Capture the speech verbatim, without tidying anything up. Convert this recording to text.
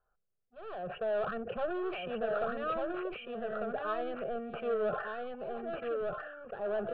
Yeah, so I'm Kelly. She's a pronoun. She's a pronoun. I am into. I am into. I went to